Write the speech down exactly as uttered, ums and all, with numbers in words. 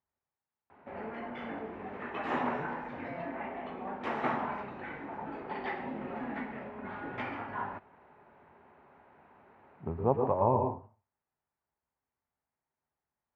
بالظبط اه.